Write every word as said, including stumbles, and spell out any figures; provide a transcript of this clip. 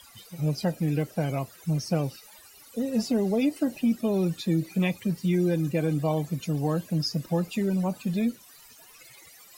I'll certainly look that up myself. Is there a way for people to connect with you and get involved with your work and support you in what you do?